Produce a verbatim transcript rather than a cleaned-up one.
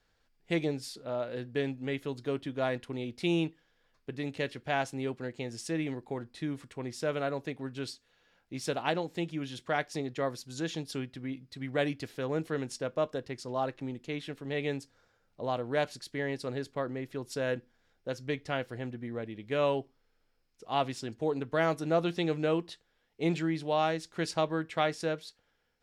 Higgins uh, had been Mayfield's go-to guy in twenty eighteen, but didn't catch a pass in the opener at Kansas City and recorded two for twenty-seven. I don't think we're just, he said, I don't think he was just practicing at Jarvis' position, so to be to be ready to fill in for him and step up, that takes a lot of communication from Higgins, a lot of reps, experience on his part, Mayfield said. That's big time for him to be ready to go. It's obviously important. The Browns, another thing of note, injuries-wise, Chris Hubbard, triceps,